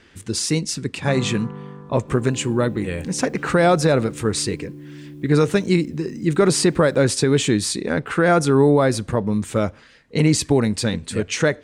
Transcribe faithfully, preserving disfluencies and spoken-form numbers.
The sense of occasion of provincial rugby. Yeah. Let's take the crowds out of it for a second, because I think you, you've got to separate those two issues. You know, crowds are always a problem for any sporting team to yeah. attract